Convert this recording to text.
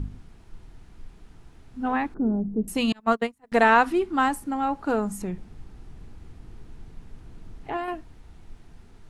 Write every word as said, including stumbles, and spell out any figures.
Não é câncer. Sim, é uma doença grave, mas não é o câncer. É,